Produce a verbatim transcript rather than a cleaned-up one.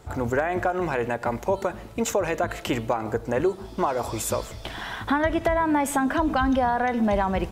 Նուվրային կանում հայրենական փոփը ինչ-որ հետաքրքիր բան գտնելու մարախույսով։ Հանրագիտարանն այս անգամ կանգ է առել մեր